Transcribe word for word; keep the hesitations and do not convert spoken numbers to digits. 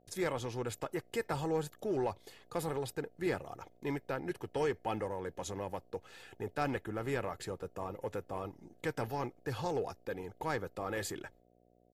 vierasosuudesta ja ketä haluaisit kuulla Kasarilasten vieraana. Nimittäin nyt kun toi Pandora-lipas on avattu, niin tänne kyllä vieraaksi otetaan, otetaan ketä vaan te haluatte, niin kaivetaan esille.